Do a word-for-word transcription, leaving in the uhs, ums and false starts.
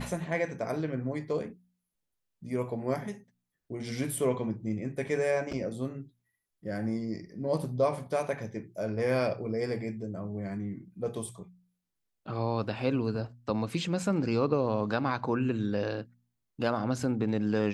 احسن حاجه تتعلم الموي تاي، دي رقم واحد، والجوجيتسو رقم اتنين. انت كده يعني اظن يعني نقط الضعف بتاعتك هتبقى اللي هي قليله جدا او يعني لا تذكر. اه ده حلو ده. طب ما فيش مثلا رياضة جامعة كل الجامعة مثلا بين